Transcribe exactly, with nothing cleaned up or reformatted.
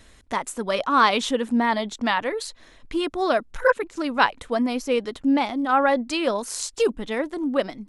That's the way I should have managed matters. People are perfectly right when they say that men are a deal stupider than women.